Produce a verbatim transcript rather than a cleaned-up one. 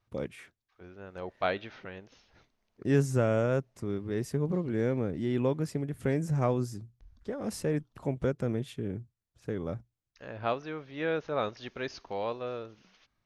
Pode. Pois é, né? O pai de Friends. Exato, esse é o problema. E aí, logo acima de Friends, House, que é uma série completamente, sei lá. É, House eu via, sei lá, antes de ir pra escola.